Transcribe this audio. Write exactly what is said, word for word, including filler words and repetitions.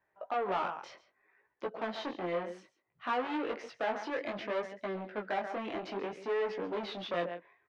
a lot. The question is, how do you express your interest in progressing into a serious relationship